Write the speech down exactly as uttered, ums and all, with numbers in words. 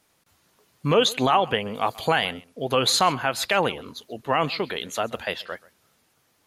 Most Laobing are plain, although some have scallions or brown sugar inside the pastry.